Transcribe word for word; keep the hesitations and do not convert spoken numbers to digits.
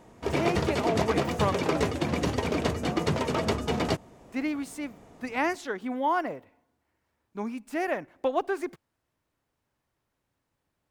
Take it away from you. Did he receive the answer he wanted? No, he didn't. But what does he